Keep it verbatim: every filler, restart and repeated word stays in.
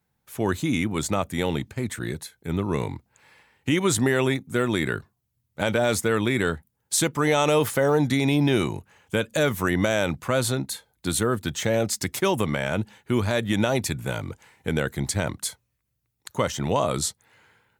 For he was not the only patriot in the room. He was merely their leader. And as their leader, Cipriano Ferrandini knew that every man present deserved a chance to kill the man who had united them in their contempt. The question was,